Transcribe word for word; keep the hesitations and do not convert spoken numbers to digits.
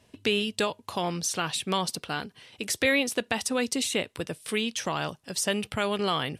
b.com slash masterplan. Experience the better way to ship with a free trial of SendPro Online